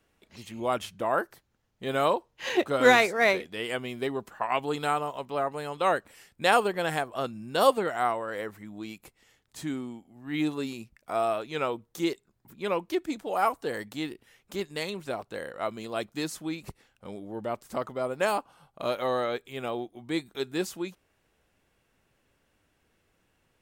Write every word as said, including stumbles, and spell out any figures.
did you watch Dark? You know? Right, right. They, they, I mean, they were probably not on, probably on Dark. Now they're going to have another hour every week to really, uh, you know, get, you know, get people out there, get get names out there. I mean, like this week, and we're about to talk about it now, uh, or, uh, you know, big uh, this week.